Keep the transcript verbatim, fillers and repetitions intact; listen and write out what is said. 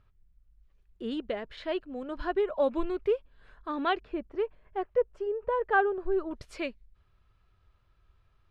এই ব্যবসায়িক মনোভাবের অবনতি আমার ক্ষেত্রে একটা চিন্তার কারণ হয়ে উঠছে।